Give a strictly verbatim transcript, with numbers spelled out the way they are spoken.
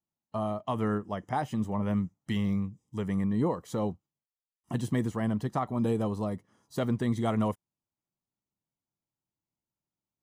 uh, other like passions, one of them being living in New York. So I just made this random TikTok one day that was like seven things you got to know if